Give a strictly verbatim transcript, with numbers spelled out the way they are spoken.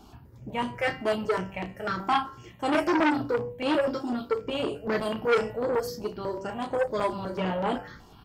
jaket dan jaket. Kenapa? Karena itu menutupi untuk menutupi badanku yang kurus gitu. Karena aku kalau mau jalan